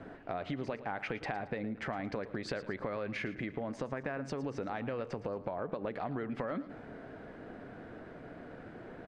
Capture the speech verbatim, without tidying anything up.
Uh, he was like actually tapping, trying to like reset recoil and shoot people and stuff like that. And so listen, I know that's a low bar, but like I'm rooting for him.